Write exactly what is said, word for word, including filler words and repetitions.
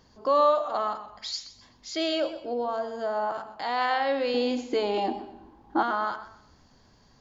Go, uh, she was uh, everything. Uh,